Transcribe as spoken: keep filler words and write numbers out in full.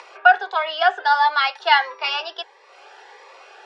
per tutorial segala macam. Kayaknya kita